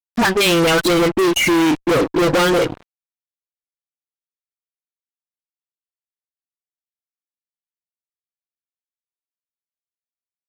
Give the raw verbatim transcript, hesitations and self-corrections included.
看电影了解跟地区有有关联。